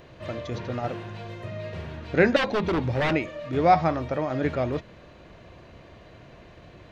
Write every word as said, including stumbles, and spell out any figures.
పనిచేస్తున్నారు. రెండో కూతురు భవానీ వివాహానంతరం అమెరికాలో